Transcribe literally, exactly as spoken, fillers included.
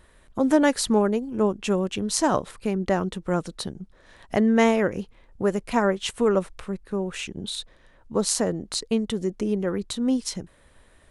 On the next morning Lord George himself came down to Brotherton, and Mary, with a carriage full of precautions, was sent into the deanery to meet him.